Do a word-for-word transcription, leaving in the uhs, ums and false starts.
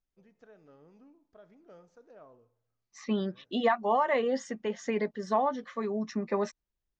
e treinando para a vingança dela. Sim, e agora esse terceiro episódio, que foi o último que eu